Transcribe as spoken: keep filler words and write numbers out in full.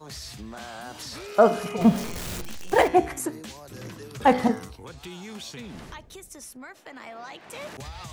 Okay. I, I kissed a Smurf and I liked it.